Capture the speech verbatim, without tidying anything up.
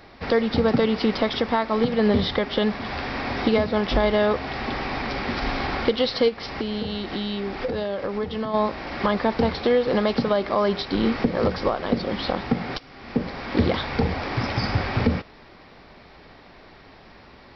thirty-two by thirty-two texture pack. I'll leave it in the description if you guys want to try it out. It just takes the, the original Minecraft textures and it makes it like all H D, and it looks a lot nicer, so yeah.